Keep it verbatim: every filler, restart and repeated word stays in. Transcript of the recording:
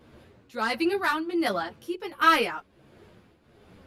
Driving around Manila, keep an eye out